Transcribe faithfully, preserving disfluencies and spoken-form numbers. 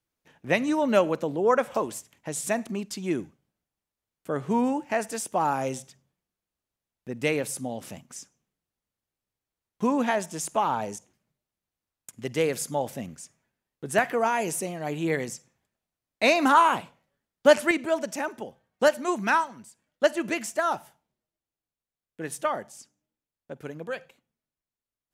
Then you will know what the Lord of hosts has sent me to you. For who has despised the day of small things? Who has despised the day of small things? What Zechariah is saying right here is, aim high. Let's rebuild the temple. Let's move mountains. Let's do big stuff. But it starts by putting a brick.